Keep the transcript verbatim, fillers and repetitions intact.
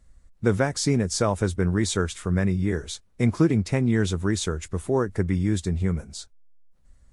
The vaccine itself has been researched for many years, including ten years of research before it could be used in humans.